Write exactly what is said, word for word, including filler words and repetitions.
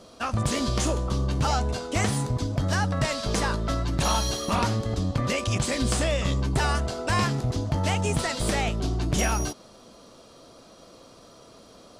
Love and true, hug, kiss, love and chop. Ta ba, Neki sensei. Ta ba, Neki sensei. Yeah.